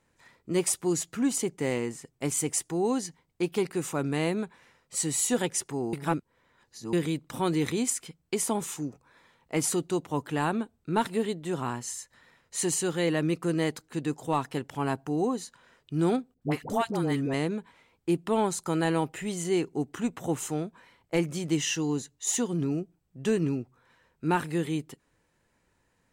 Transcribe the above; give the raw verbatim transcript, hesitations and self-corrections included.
n'expose plus ses thèses, elle s'expose et quelquefois même se surexpose. Marguerite prend des risques et s'en fout. Elle s'autoproclame Marguerite Duras. Ce serait la méconnaître que de croire qu'elle prend la pause. Non, elle croit en elle-même et pense qu'en allant puiser au plus profond, elle dit des choses sur nous, de nous. Marguerite